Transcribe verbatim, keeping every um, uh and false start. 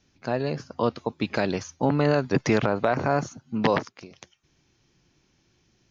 Subtropicales o tropicales húmedas de tierras bajas, bosques.